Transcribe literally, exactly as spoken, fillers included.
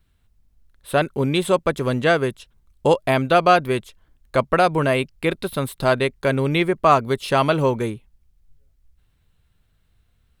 ਸੰਨ ਉੱਨੀ ਸੌ ਪਚਵੰਜਾ ਵਿੱਚ, ਉਹ ਅਹਿਮਦਾਬਾਦ ਵਿੱਚ ਕੱਪੜਾ ਬੁਣਾਈ ਕਿਰਤ ਸੰਸਥਾ ਦੇ ਕਾਨੂੰਨੀ ਵਿਭਾਗ ਵਿੱਚ ਸ਼ਾਮਲ ਹੋ ਗਈ।